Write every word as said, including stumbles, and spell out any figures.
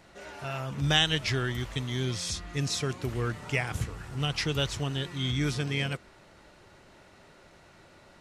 uh, manager, you can use, insert the word gaffer. I'm not sure that's one that you use in the N F L.